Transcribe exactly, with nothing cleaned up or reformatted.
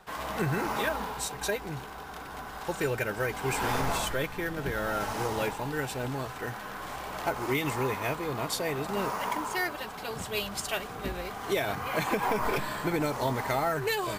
Mm-hmm, yeah, it's exciting. Hopefully we'll get a very close range strike here, maybe, or a real light thunder as I'm after. That rain's really heavy on that side, isn't it? A conservative close range strike, maybe. Yeah. Maybe not on the car. No.